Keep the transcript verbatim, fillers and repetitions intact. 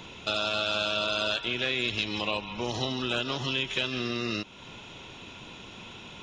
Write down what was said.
إليهم ربهم لنهلكن